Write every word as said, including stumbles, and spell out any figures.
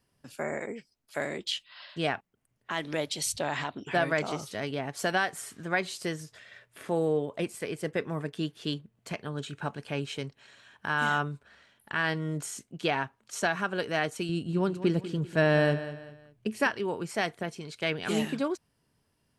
Ver- Verge. Yeah. And Register, I haven't heard of. The Register, yeah. So that's, the Register's for, it's it's a bit more of a geeky technology publication. Um, yeah. And yeah, so have a look there. So you, you want to be looking for exactly what we said, thirteen inch gaming. I mean, yeah. you could also